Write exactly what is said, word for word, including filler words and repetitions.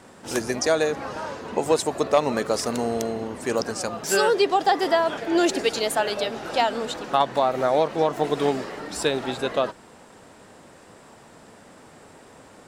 Rezidențiale au fost făcute anume ca să nu fie luate în seamă. Sunt importante, dar nu știi pe cine să alegem, chiar nu știi. Habar n-am, oricum au făcut un sandwich de toate.